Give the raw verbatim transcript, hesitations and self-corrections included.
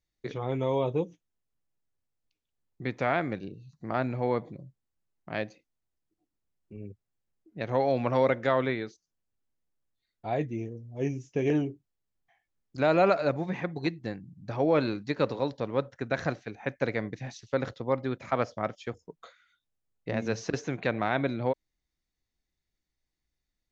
مش معناه ان هو طفل. بيتعامل معاه ان هو ابنه عادي. مم. يعني هو امال هو رجعه ليه يا اسطى؟ عادي، عايز يستغل. لا لا لا، ابوه بيحبه جدا، ده هو ال... دي كانت غلطه، الواد دخل في الحته اللي كان بتحسب فيها الاختبار دي واتحبس ما عرفش يخرج. يعني زي مم. السيستم كان معامل ان هو